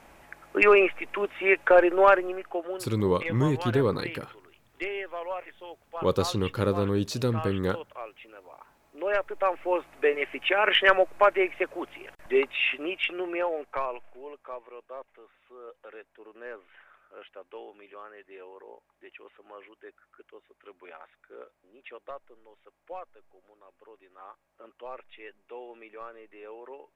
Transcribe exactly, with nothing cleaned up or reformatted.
E o instituție care nu are nimic comun するのは無益ではないか。私の体の一断片が Noi atât am fost beneficiari și ne-am ocupat de execuție. Deci nici nu mi-au în calcul ca vreodată să returnez ăștia două milioane de euro, deci o să mă judec cât o să trebuiască. Niciodată nu o să poată Comuna Brodina întoarce două milioane de euro